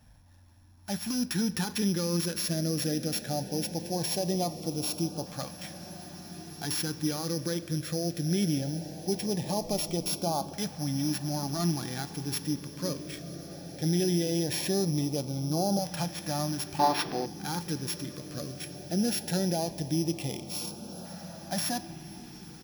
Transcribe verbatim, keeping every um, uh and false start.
I flew two touch-and-goes at San Jose dos Campos before setting up for the steep approach. I set the auto brake control to medium, which would help us get stopped if we used more runway after the steep approach. Camillier assured me that a normal touchdown is possible after the steep approach, and this turned out to be the case. I set